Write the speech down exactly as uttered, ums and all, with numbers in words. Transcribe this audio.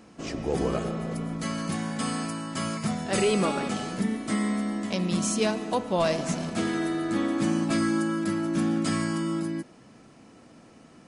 govora. Rimovanje. Emisija o poeziji.